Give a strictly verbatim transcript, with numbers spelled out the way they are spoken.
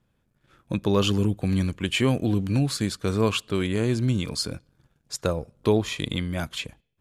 Он положил руку мне на плечо, улыбнулся и сказал, что я изменился, стал толще и мягче.